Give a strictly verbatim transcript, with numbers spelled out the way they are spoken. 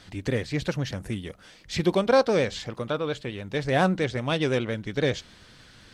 veintitrés. Y esto es muy sencillo. Si tu contrato es, el contrato de este oyente, es de antes de mayo del veintitrés,